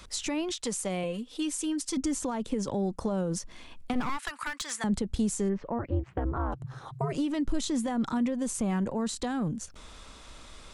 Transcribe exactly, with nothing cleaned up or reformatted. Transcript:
Strange to say, he seems to dislike his old clothes, and often crunches them to pieces or eats them up, or even pushes them under the sand or stones.